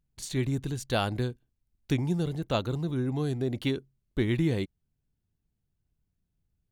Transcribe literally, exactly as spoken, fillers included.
സ്റ്റേഡിയത്തിലെ സ്റ്റാൻഡ് തിങ്ങിനിറഞ്ഞ് തകർന്ന് വീഴുമോ എന്ന് എനിക്ക് പേടിയായി.